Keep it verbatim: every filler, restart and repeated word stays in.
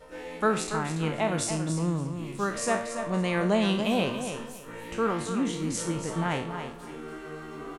First time he had ever seen the moon, for except when they are laying eggs, turtles usually sleep at night.